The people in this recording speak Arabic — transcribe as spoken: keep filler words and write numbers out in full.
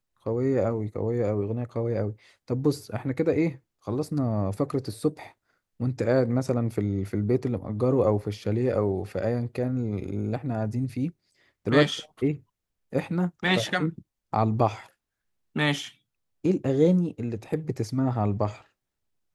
قوية أوي، قوية أوي، أغنية قوية أوي. طب بص، احنا كده ايه، خلصنا فقرة الصبح وانت قاعد مثلا في ال... في البيت اللي مأجره او في الشاليه او في ايا كان اللي احنا قاعدين فيه. دلوقتي ماشي. بقى ايه، احنا ماشي كم. رايحين على البحر. ماشي. ايه الأغاني اللي تحب تسمعها على البحر؟